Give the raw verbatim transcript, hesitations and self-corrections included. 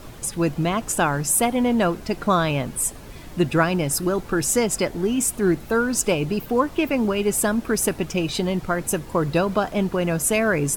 with Maxar said in a note to clients. The dryness will persist at least through Thursday before giving way to some precipitation in parts of Cordoba and Buenos Aires